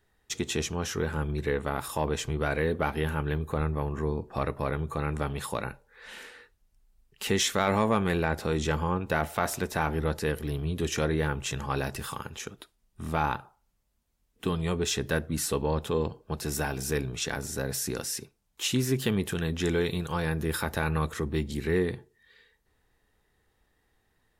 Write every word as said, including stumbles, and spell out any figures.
که چشماش روی هم میره و خوابش میبره، بقیه حمله میکنن و اون رو پاره پاره میکنن و میخورن. کشورها و ملت‌های جهان در فصل تغییرات اقلیمی دچار یه همچین حالتی خواهند شد و دنیا به شدت بی‌ثبات و متزلزل میشه از نظر سیاسی. چیزی که میتونه جلوی این آینده خطرناک رو بگیره